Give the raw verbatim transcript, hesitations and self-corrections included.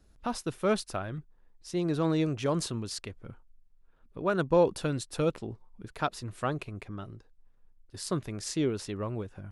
Past the first time, seeing as only young Johnson was skipper. But when a boat turns turtle with Captain Frank in command, there's something seriously wrong with her.